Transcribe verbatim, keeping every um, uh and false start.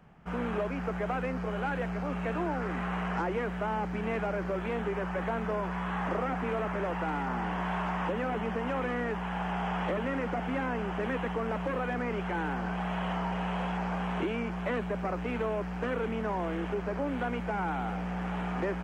Un globito que va dentro del área, que busca Edu. Ahí está Pineda resolviendo y despejando rápido la pelota. Señoras y señores, el Nene Sapián se mete con la porra de América. Y este partido terminó en su segunda mitad.